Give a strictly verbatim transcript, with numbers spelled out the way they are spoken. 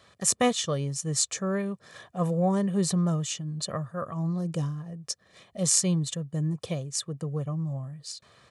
Especially is this true of one whose emotions are her only guides, as seems to have been the case with the widow Morris.